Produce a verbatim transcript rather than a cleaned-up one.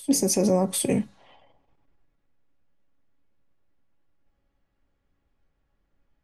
Misin Sezen Aksu'yu?